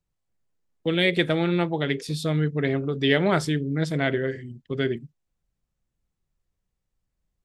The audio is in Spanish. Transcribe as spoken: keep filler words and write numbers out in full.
Ponle que estamos en un apocalipsis zombie, por ejemplo, digamos así, un escenario eh, hipotético.